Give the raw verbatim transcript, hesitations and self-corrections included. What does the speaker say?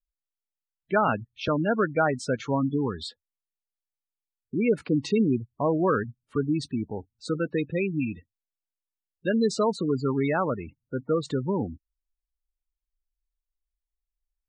God shall never guide such wrongdoers. We have continued our word for these people, so that they pay heed. Then this also is a reality, that those to whom